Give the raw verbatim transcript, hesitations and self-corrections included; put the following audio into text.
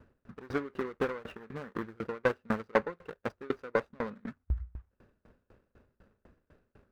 Призывы к его первоочередной и безотлагательной разработке остаются обоснованными.